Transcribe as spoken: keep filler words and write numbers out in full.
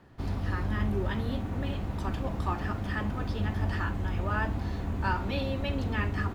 หางานอยู่อันนี้ไม่ขอโทษขอทานโทษทีนะคะถามหน่อยว่าไม่ไม่มีงานทำ